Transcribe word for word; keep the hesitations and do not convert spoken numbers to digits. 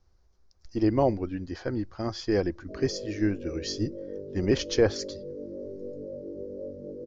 Il est membre d'une des familles princières les plus prestigieuses de Russie, les Mechtcherski.